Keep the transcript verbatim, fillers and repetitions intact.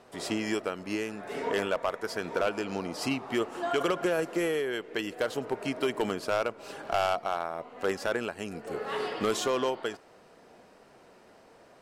Suicidio también en la parte central del municipio. Yo creo que hay que pellizcarse un poquito y comenzar a, a pensar en la gente. No es solo pensar